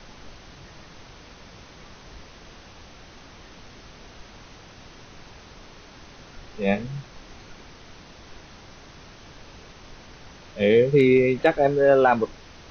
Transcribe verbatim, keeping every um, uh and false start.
Dạ. Ừ, thì chắc em làm một